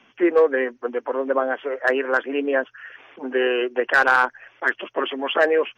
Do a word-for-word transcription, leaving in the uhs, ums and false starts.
fino de, de por dónde van a, ser, a ir las líneas de, de cara a estos próximos años,